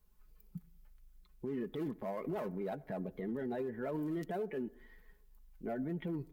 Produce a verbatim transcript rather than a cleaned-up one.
We had a two fall, well, we had fell with timber, and I was rounding it out, and there'd been some